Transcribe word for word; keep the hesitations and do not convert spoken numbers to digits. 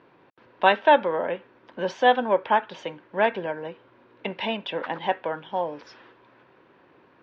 By February, the seven were practicing regularly in Painter and Hepburn halls.